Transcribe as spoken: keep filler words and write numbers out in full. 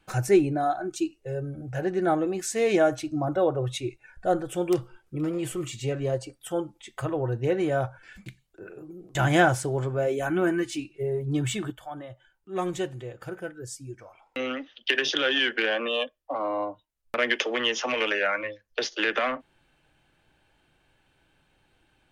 가제이나 안치 다르디나로 믹스에 야직 만다워도치 단도 손도 니만이 숨치지야 야직 손 칼로를 대리야 자야스 오르바 야노에너지 님시그 톤에 랑제데 카르카르 시유로 음 게레실라 유베니 어 랑게 도분이 삼월을 야니 테스트레다